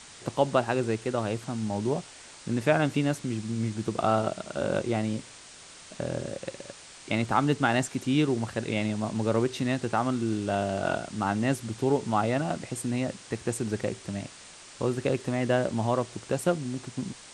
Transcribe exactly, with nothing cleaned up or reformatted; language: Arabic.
هيتقبل حاجه زي كده وهيفهم الموضوع، لان فعلا في ناس مش مش بتبقى آه، يعني آه، يعني اتعاملت مع ناس كتير وما خل... يعني ما ما جربتش ان هي تتعامل آه، مع الناس بطرق معينه بحيث ان هي تكتسب ذكاء اجتماعي. هو الذكاء الاجتماعي ده مهاره بتكتسب، ممكن